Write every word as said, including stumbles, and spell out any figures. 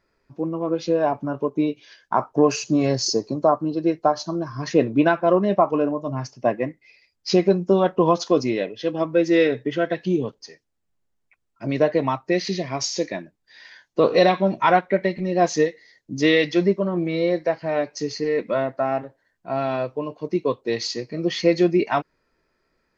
সম্পূর্ণভাবে সে আপনার প্রতি আক্রোশ নিয়ে এসছে, কিন্তু আপনি যদি তার সামনে হাসেন, বিনা কারণে পাগলের মতন হাসতে থাকেন, সে কিন্তু একটু হকচকিয়ে যাবে। সে ভাববে যে বিষয়টা কি হচ্ছে, আমি তাকে মারতে এসেছি, সে হাসছে কেন। তো এরকম আর একটা টেকনিক আছে, যে যদি কোনো মেয়ের দেখা যাচ্ছে সে আহ, তার আহ কোনো ক্ষতি করতে এসছে, কিন্তু সে যদি